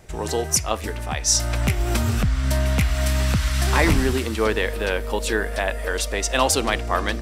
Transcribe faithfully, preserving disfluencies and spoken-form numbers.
results of your device. I really enjoy the, the culture at Aerospace and also in my department.